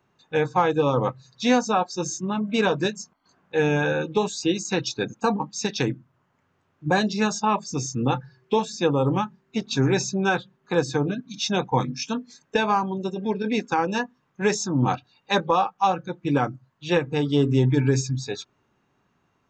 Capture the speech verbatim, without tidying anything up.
e, faydalar var. Cihaz hafızasından bir adet e, dosyayı seç dedi. Tamam, seçeyim. Ben cihaz hafızasında dosyalarımı picture, resimler klasörünün içine koymuştum. Devamında da burada bir tane resim var. E B A arka plan J P G diye bir resim seç.